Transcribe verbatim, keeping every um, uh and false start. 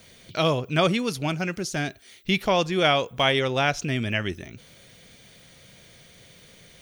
Oh, no, he was one hundred percent. He called you out by your last name and everything.